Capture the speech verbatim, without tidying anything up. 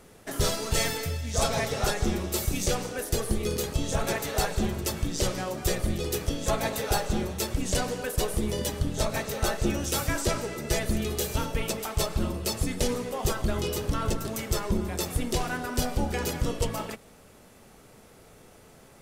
Essa mulher que joga de ladinho, que joga o pescocinho, que joga de ladinho, que joga o pezinho, joga de ladinho, que joga o pescocinho, joga de ladinho, joga, joga o pezinho, lá vem o pagodão, segura o porradão, maluco e maluca, simbora na muvuca, não toma brincadeira.